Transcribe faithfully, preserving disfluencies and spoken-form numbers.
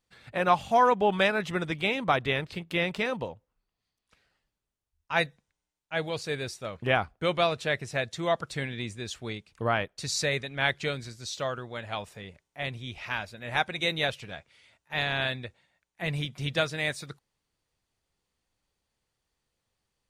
and a horrible management of the game by Dan, Dan Campbell. I I will say this, though. Yeah. Bill Belichick has had two opportunities this week right. to say that Mac Jones is the starter when healthy, and he hasn't. It happened again yesterday. And and he, he doesn't answer the